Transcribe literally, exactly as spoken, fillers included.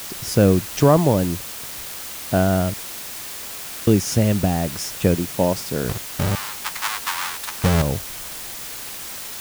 So Drumlin uh, really sandbags Jodie Foster. So